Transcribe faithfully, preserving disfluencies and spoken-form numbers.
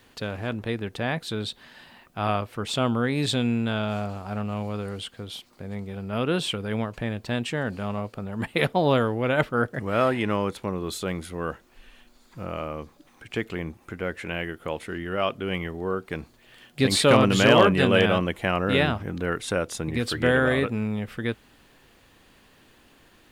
uh, hadn't paid their taxes uh, for some reason. Uh, I don't know whether it was because they didn't get a notice or they weren't paying attention or don't open their mail or whatever. Well, you know, it's one of those things where, uh, particularly in production agriculture, you're out doing your work and Gets things so come in the mail and you lay that. it on the counter yeah. and, and there it sits and it you forget about it. It gets buried and you forget.